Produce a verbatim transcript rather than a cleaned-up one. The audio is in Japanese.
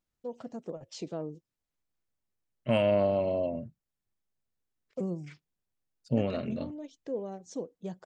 の方とは違う。ああ。うん。そうなんだ。日本の人は、そう、役